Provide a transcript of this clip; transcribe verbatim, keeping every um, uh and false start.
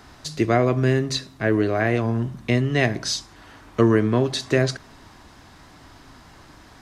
development, I rely on N X, a remote desktop